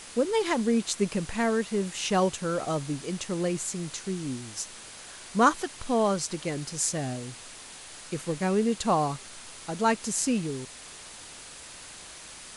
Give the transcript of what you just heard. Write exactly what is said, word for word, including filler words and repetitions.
When they had reached the comparative shelter of the interlacing trees, Moffat paused again to say, "If we're going to talk, I'd like to see you."